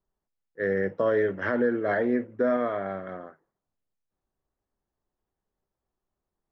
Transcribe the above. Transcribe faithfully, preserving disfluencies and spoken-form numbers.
إيه طيب، هل اللعيب ده